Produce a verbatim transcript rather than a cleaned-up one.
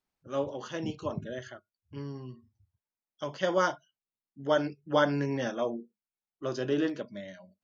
เราเอาแค่นี้ก่อนก็ได้ครับ อืม เอาแค่ว่า วัน วันหนึ่งเนี่ย เรา เราจะได้เล่นกับแมว